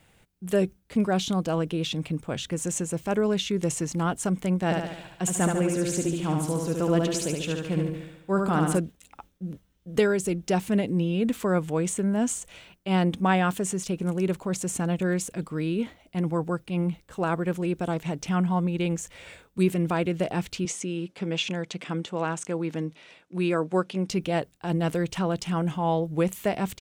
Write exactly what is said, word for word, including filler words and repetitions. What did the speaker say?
the congressional delegation can push, because this is a federal issue. This is not something that assemblies or city councils or the legislature can work on. So there is a definite need for a voice in this. And my office has taken the lead. Of course, the senators agree, and we're working collaboratively. But I've had town hall meetings. We've invited the F T C commissioner to come to Alaska. We've in, we are working to get another teletown hall with the F T C.